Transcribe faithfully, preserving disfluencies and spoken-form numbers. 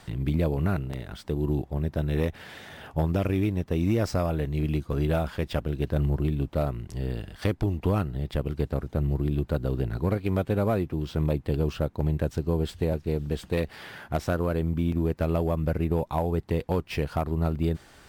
Bilabonan, e, asteburu honetan ere, Hondarribin eta Idiazabalen ibiliko dira G txapelketan murgilduta, e, G puntuan e, txapelketa horretan murgilduta daudenak. Horrekin batera baditu zenbait gauza komentatzeko, besteak beste azaroaren biru eta lauan berriro ahobete hotxe jardunaldien